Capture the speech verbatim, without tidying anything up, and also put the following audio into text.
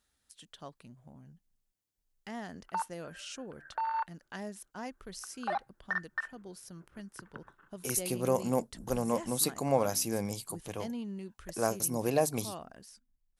Mister Tulkinghorn, and as they are short, and as I proceed upon the troublesome principle of Es que, bro, no, bueno, no, no sé cómo habrá sido en México, pero las novelas mexicanas